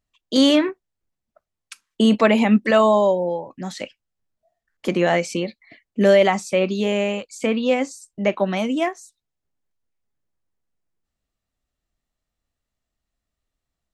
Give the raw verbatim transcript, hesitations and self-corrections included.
Y, y por ejemplo, no sé, ¿qué te iba a decir? Lo de la serie, series de comedias.